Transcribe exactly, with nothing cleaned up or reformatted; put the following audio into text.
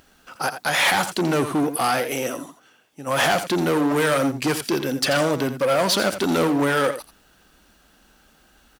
I, I have to know who I am. You know, I have to know where I'm gifted and talented, but I also have to know where